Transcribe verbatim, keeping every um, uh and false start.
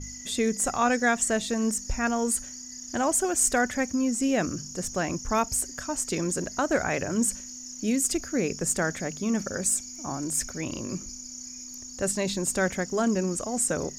shoots, autograph sessions, panels, and also a Star Trek museum displaying props, costumes, and other items used to create the Star Trek universe on screen. Destination Star Trek London was also